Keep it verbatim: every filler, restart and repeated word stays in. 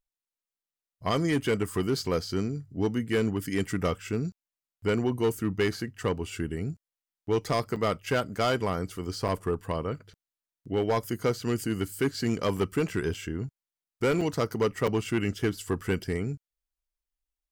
On the agenda for this lesson, we'll begin with the introduction, then we'll go through basic troubleshooting, we'll talk about chat guidelines for the software product, we'll walk the customer through the fixing of the printer issue, then we'll talk about troubleshooting tips for printing,